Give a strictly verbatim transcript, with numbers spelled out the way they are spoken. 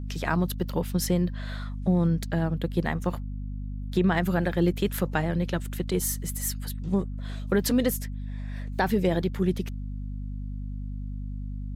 wirklich armutsbetroffen sind. Und äh, da gehen einfach, gehen wir einfach an der Realität vorbei. Und ich glaube, für das ist das, was, oder zumindest dafür wäre die Politik